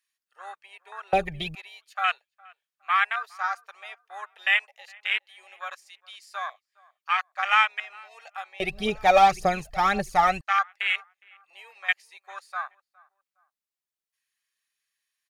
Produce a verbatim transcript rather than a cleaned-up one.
रोबिडो लग डिग्री छल। मानवशास्त्र में पोर्टलैंड स्टेट यूनिवर्सिटी सँ आ कला में मूल अमेरिकी कला संस्थान सांता फे, न्यू मैक्सिको सँ।